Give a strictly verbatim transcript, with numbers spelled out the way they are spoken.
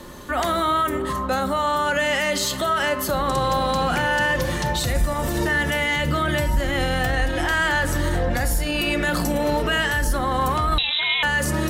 بهار عشق و اطاعت شکفتن گل دل از نسیم خوب از آن است